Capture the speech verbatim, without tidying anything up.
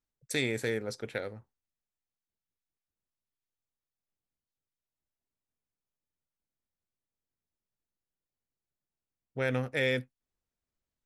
Sí, sí, lo he escuchado. Bueno, eh,